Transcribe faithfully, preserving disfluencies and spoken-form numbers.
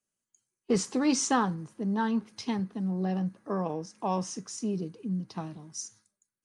His three sons, the ninth, tenth and eleventh Earls, all succeeded in the titles.